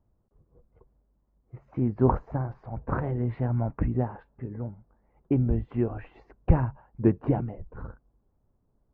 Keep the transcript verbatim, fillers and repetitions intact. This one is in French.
Ces oursins sont très légèrement plus larges que longs et mesurent jusqu'à de diamètre.